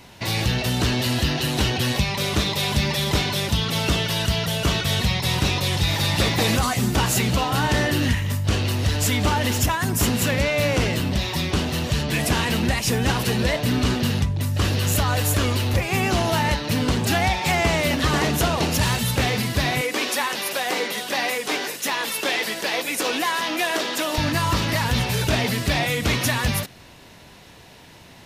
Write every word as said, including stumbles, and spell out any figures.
Mit den Leuten, was sie wollen, sie wollen dich tanzen sehen. Mit einem Lächeln auf den Lippen sollst du Pirouetten drehen. Also tanz, Baby, Baby, tanz, Baby, Baby, tanz, Baby, Baby, solange du noch kannst. Baby, Baby, tanz.